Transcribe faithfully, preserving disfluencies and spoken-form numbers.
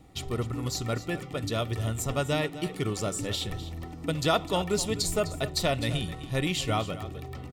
ਪੁਰਬ ਨੂੰ ਸਮਰਪਿਤ ਪੰਜਾਬ ਵਿਧਾਨ ਸਭਾ ਦਾ ਇੱਕ ਰੋਜ਼ਾ ਸੈਸ਼ਨ। ਪੰਜਾਬ ਕਾਂਗਰਸ ਵਿੱਚ ਸਭ ਅੱਛਾ ਨਹੀਂ, ਹਰੀਸ਼ ਰਾਵਤ।